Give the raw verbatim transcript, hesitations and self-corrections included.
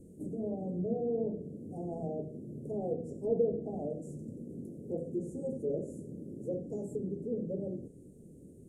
there are more uh, parts, other parts of the surface that pass in between. Then